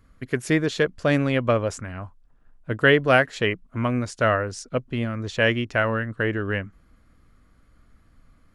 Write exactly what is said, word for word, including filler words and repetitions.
We could see the ship plainly above us now, a gray-black shape among the stars up beyond the shaggy towering crater rim.